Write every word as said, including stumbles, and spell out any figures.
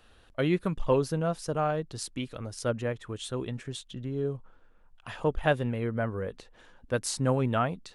Are you composed enough, said I, to speak on the subject which so interested you? I hope heaven may remember it. That snowy night,